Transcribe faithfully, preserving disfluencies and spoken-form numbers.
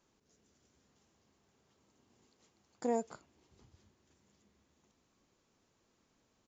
крег